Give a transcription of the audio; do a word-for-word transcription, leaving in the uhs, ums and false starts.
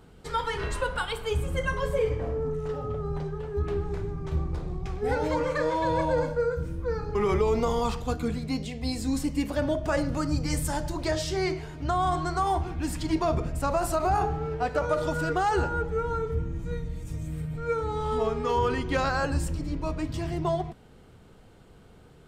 Je m'en vais, je peux pas rester ici, c'est pas possible. Oh là là, non, je crois que l'idée du bisou, c'était vraiment pas une bonne idée, ça a tout gâché. Non, non, non, le Skilly Bob, ça va, ça va? Ah, t'as pas trop fait mal? Oh non, les gars, le Skilly Bob est carrément...